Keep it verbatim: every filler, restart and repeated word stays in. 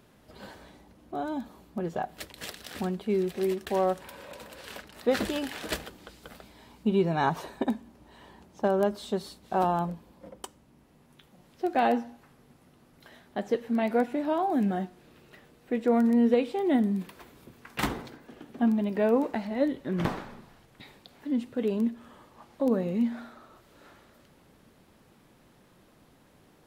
Uh, what is that? One, two, three, four, fifty. You do the math. So that's just, um, so guys, that's it for my grocery haul and my fridge organization, and I'm going to go ahead and finish putting away